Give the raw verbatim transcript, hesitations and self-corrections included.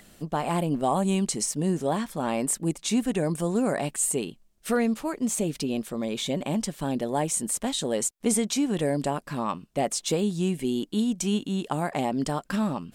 by adding volume to smooth laugh lines with Juvederm Volure X C. For important safety information and to find a licensed specialist, visit Juvederm dot com. That's J U V E D E R M dot com.